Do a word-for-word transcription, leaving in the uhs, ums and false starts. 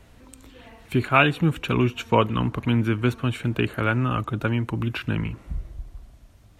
"Wjechaliśmy w czeluść wodną pomiędzy Wyspą Świętej Heleny a ogrodami publicznymi."